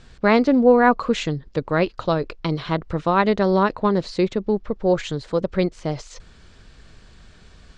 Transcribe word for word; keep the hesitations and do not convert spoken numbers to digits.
Brandon wore our cushion, the great cloak, and had provided a like one of suitable proportions for the princess.